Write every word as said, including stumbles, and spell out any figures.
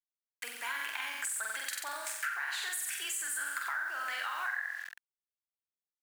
They bag eggs like the twelve precious pieces of cargo they are.